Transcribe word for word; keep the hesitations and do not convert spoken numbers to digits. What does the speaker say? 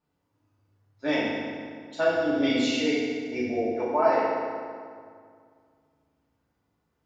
Then, taking his sheep, he walked away.